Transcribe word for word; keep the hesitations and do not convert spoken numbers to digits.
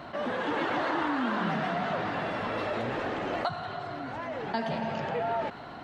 Oke. Okay.